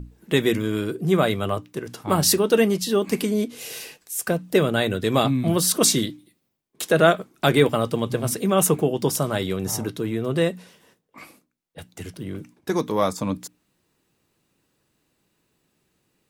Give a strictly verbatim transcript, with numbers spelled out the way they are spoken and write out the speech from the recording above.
レベルには今なってると。はい、まあ仕事で日常的に使ってはないので、まあもう少し来たら上げようかなと思ってます。うん、今はそこを落とさないようにするというので、やってるという。ってことは、その、